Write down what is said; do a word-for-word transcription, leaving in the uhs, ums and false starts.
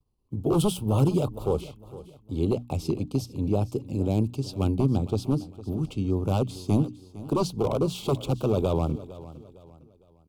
بہٕ واریاہ خۄش ییٚلہِ اسہِ أکِس انڈیا تہٕ انگلینڈ کِس ون ڈے میچس منٛز وُچھ یوراج سنگھ کرس براڈس شےٚ چھکہٕ لگاوان